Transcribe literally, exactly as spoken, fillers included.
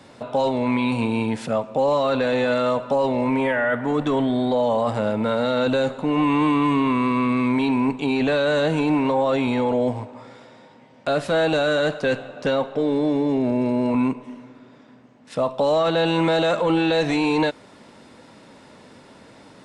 قومه فقال يا قوم اعبدوا الله ما لكم من إله غيره أفلا تتقون فقال الملأ الذين